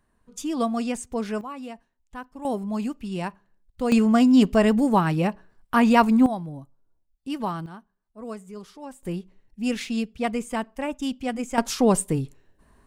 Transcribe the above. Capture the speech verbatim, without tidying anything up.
тіло моє споживає та кров мою п'є, той в мені перебуває, а я в ньому. Івана, розділ шостий, вірші п'ятдесят три - п'ятдесят шість.